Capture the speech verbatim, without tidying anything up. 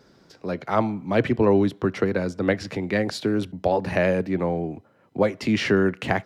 Like, I'm, my people are always portrayed as the Mexican gangsters, bald head, you know, white T-shirt, khaki